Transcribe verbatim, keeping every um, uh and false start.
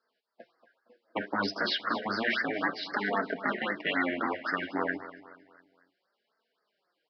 It was this proposition that started the public and doctrine flow.